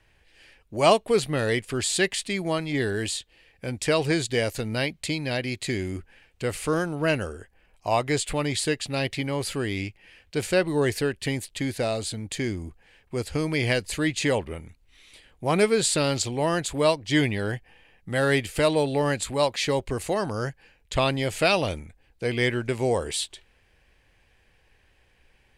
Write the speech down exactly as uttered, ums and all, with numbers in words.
Welk was married for sixty-one years until his death in nineteen ninety-two to Fern Renner, August twenty-sixth, nineteen oh three to February thirteenth, two thousand two, with whom he had three children. One of his sons, Lawrence Welk Junior, married fellow Lawrence Welk show performer Tanya Fallon. They later divorced.